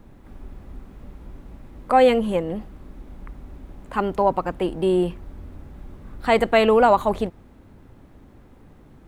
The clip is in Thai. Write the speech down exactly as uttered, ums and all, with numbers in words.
ก็ยังเห็นทำตัวปกติดีใครจะไปรู้ล่ะว่าเขาคิด